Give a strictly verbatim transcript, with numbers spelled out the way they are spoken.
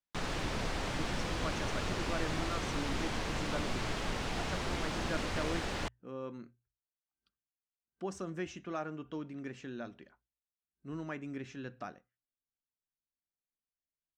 Uitați cum face asta, ce de doare mâna să îl înveți puțin de lucru. Așa cum mai zis de atâtea ori, um, poți să înveți și tu la rândul tău din greșelile altuia. Nu numai din greșelile tale.